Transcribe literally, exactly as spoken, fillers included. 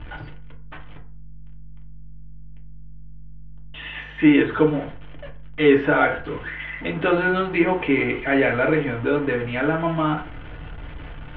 Sí, es como, exacto. Entonces nos dijo que allá en la región de donde venía la mamá,